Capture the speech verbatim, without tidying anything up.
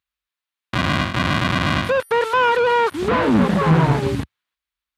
Super Mario!